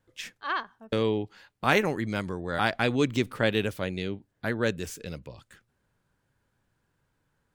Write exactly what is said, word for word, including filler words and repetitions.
Ah. Okay. So I don't remember where. I, I would give credit if I knew. I read this in a book.